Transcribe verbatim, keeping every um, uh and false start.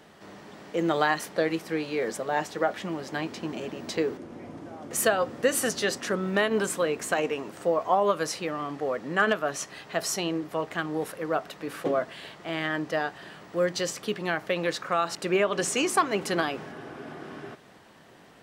in the last thirty-three years. The last eruption was nineteen eighty-two. So this is just tremendously exciting for all of us here on board. None of us have seen Volcan Wolf erupt before, and uh, we're just keeping our fingers crossed to be able to see something tonight.